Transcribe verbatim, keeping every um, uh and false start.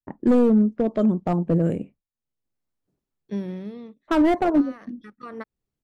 ลืมตัวตนของตองไปเลยอืมทำให้ตองเพราะว่าณตอนนั้น